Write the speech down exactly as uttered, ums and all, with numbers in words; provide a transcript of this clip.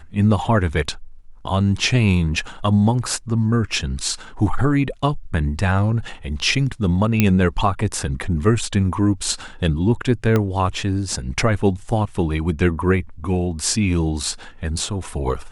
in the heart of it, on 'change amongst the merchants, who hurried up and down and chinked the money in their pockets and conversed in groups and looked at their watches and trifled thoughtfully with their great gold seals and so forth.